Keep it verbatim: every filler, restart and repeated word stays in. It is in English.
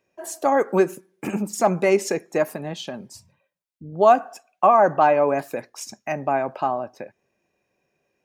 Let's start with some basic definitions. What are bioethics and biopolitics?